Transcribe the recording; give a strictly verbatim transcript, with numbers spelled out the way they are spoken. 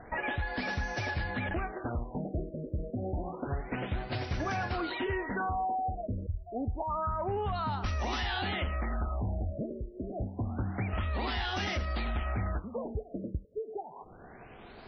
utawaua. Oya we, oya we.